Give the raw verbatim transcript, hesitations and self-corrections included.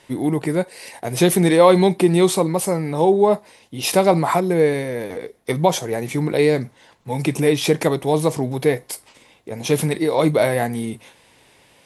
بيقولوا كده. انا شايف ان الاي اي ممكن يوصل مثلا ان هو يشتغل محل آه، البشر، يعني في يوم من الايام ممكن تلاقي الشركه بتوظف روبوتات. يعني شايف ان الاي اي بقى يعني